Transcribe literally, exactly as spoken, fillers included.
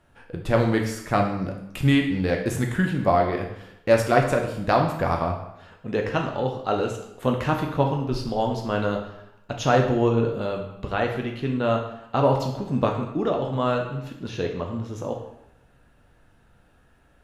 Thermomix kann kneten, der ist eine Küchenwaage, er ist gleichzeitig ein Dampfgarer. Und er kann auch alles, von Kaffee kochen bis morgens meine Acai Bowl, äh, Brei für die Kinder, aber auch zum Kuchenbacken oder auch mal einen Fitness-Shake machen, das ist auch